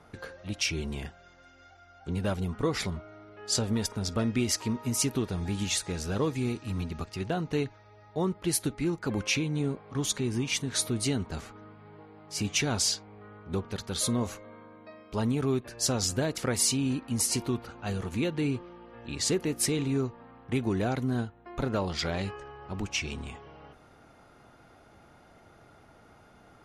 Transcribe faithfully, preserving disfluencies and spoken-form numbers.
лечения. В недавнем прошлом совместно с Бомбейским институтом ведическое здоровье имени Бхактивиданты он приступил к обучению русскоязычных студентов. Сейчас доктор Тарсунов планирует создать в России институт аюрведы и с этой целью регулярно продолжает обучение.